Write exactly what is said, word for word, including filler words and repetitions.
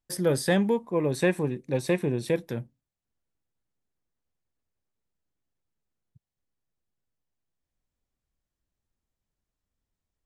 los Zenbook o los Zephyrus, los Zephyrus, ¿cierto?